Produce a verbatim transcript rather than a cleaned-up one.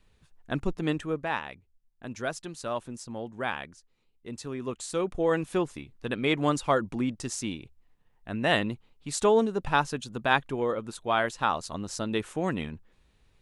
and put them into a bag, and dressed himself in some old rags, until he looked so poor and filthy that it made one's heart bleed to see. And then he stole into the passage at the back door of the squire's house on the Sunday forenoon,